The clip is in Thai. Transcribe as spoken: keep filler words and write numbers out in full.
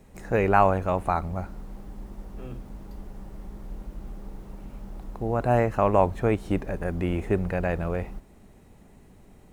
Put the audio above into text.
เคยเล่าให้เขาฟังปะกูว่าถ้าให้เขาลองช่วยคิดอาจจะดีขึ้นก็ได้นะเว้ย